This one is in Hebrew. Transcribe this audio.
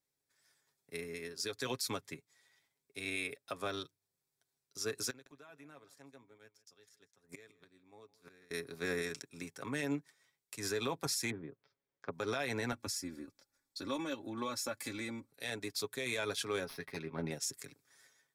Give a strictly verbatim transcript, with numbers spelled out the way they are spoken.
זה יותר עוצמתי. אבל זה, זה נקודה עדינה, ולכן גם באמת צריך לתרגל וללמוד ו- ולהתאמן, כי זה לא פסיביות. קבלה איננה פסיביות. זה לא אומר, הוא לא עשה כלים, and it's okay, יאללה שלא יעשה כלים, אני אעשה כלים.